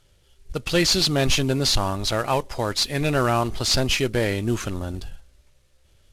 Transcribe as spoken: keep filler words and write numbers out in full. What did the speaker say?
The places mentioned in the songs are outports in and around Placentia Bay, Newfoundland.